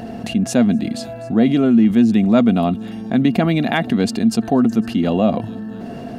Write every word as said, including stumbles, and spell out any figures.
nineteen seventies, regularly visiting Lebanon and becoming an activist in support of the P L O.